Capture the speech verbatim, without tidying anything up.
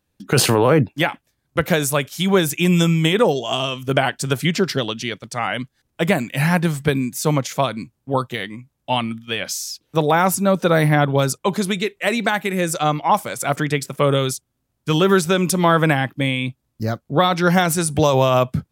Christopher Lloyd. Yeah. Because like he was in the middle of the Back to the Future trilogy at the time. Again, it had to have been so much fun working on this. The last note that I had was, oh, because we get Eddie back at his um, office after he takes the photos, delivers them to Marvin Acme. Yep. Roger has his blow up.